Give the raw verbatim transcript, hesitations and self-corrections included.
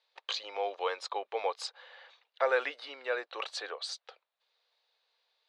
přímou vojenskou pomoc, ale lidí měli Turci dost.